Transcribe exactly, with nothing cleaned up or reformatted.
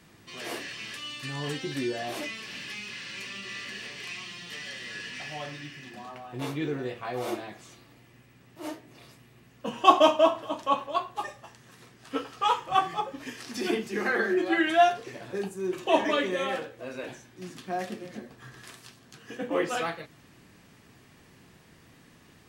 No, you can do that. Oh, I mean, you can lie. And you can do the really high one next. Did you hear Did you hear that? Yeah. It's a oh my god. Air. That's it. He's packing air. Oh, he's sucking.